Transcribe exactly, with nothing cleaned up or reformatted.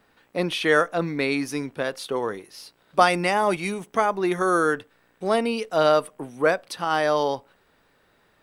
and share amazing pet stories. By now, you've probably heard plenty of reptile